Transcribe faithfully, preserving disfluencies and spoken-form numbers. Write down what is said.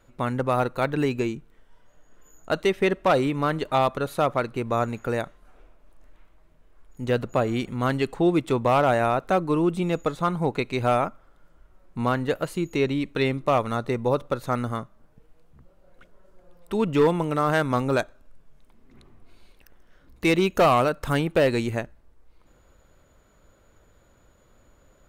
ਪੰਡ ਬਾਹਰ ਕੱਢ ਲਈ गई ਅਤੇ ਫਿਰ ਭਾਈ ਮੰਝ ਆਪ ਰੱਸਾ ਫੜ ਕੇ ਬਾਹਰ ਨਿਕਲਿਆ। जद भाई मंझ खूह विचों बाहर आया तो गुरु जी ने प्रसन्न होकर कहा, मंझ असी तेरी प्रेम भावना ते बहुत प्रसन्न हाँ, तू जो मंगना है मंग लै, तेरी घाल थाई पै गई है।